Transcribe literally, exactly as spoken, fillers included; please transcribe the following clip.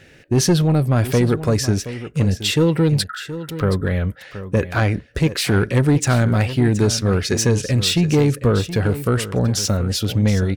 This is one of my this favorite places my favorite in a children's, in a children's program, program that I picture that I every picture time I hear this verse. It says, and she gave birth to her firstborn son. This was Mary.